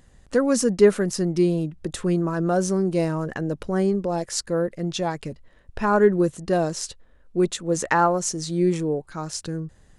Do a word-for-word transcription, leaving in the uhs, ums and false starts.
There was a difference indeed between my muslin gown and the plain black skirt and jacket, powdered with dust, which was Alice's usual costume.